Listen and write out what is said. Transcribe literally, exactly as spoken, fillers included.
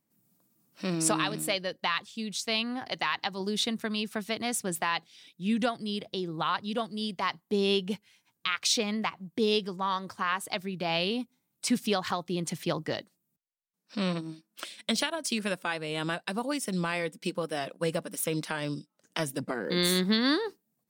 Hmm. So I would say that that huge thing, that evolution for me for fitness was that you don't need a lot. You don't need that big action, that big long class every day to feel healthy and to feel good. Hmm. And shout out to you for the five a.m. I, I've always admired the people that wake up at the same time as the birds. Mm-hmm.